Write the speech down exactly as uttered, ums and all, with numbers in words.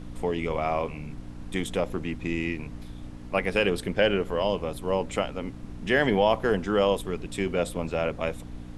before you go out and do stuff for B P. And like I said, it was competitive for all of us. We're all trying. Jeremy Walker and Drew Ellis were the two best ones at it by far.